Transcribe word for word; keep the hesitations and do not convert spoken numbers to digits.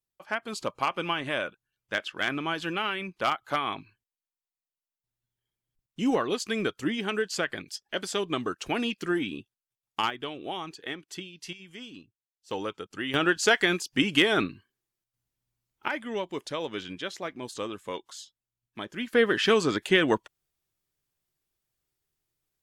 happens to pop in my head. That's randomizer nine dot com. You are listening to three hundred seconds, episode number twenty-three. I don't want empty T V. So let the three hundred seconds begin. I grew up with television just like most other folks. My three favorite shows as a kid were